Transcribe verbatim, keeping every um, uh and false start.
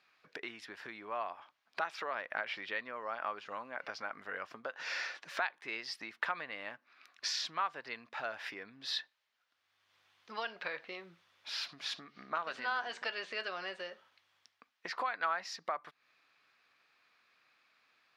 at ease with who you are. That's right, actually, Jen, you're right. I was wrong. That doesn't happen very often. But the fact is, that you've come in here smothered in perfumes. One perfume. Sm- smothered it's in. It's not as good as the other one, is it? It's quite nice, but